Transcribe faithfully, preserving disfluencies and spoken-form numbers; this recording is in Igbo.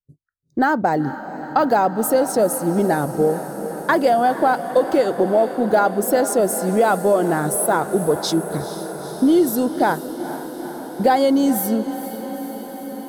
N'abalị, ọ ga-abụ Celsius iri na abụọ. A ga-enwekwa oke okpomọkụ ga-abụ Celsius iri abụọ na asaa ụbọchị ụka. N'izu ụka a ganye n'izu